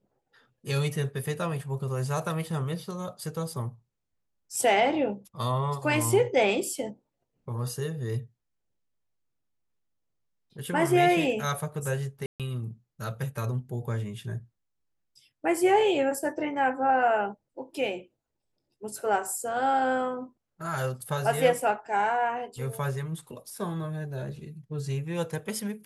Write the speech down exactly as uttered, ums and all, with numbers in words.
Eu entendo perfeitamente, porque eu tô exatamente na mesma situa- situação. Sério? Que Aham, coincidência. pra você ver. Mas e Ultimamente, aí? a faculdade tem apertado um pouco a gente, né? Mas e aí? Você treinava o quê? Musculação? Ah, eu Fazia fazia, só eu cardio? fazia musculação, na verdade. Inclusive, eu até percebi